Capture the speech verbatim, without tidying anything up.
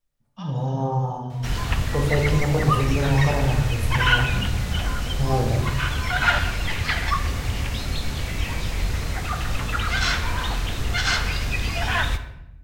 ああ、ちょっと最近のこと全然わからないんですけど、はい。